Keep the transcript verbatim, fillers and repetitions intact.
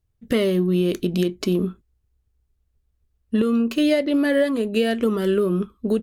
pe wiye i dier tim. Lum ki yadi ma rangigi alum alum